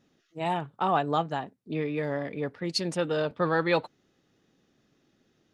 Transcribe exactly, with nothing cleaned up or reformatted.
Yeah. Oh, I love that. You're you're you're preaching to the proverbial